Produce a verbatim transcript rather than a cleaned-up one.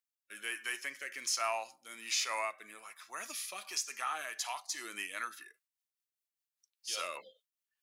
They they think they can sell. Then you show up and you're like, where the fuck is the guy I talked to in the interview? Yeah. So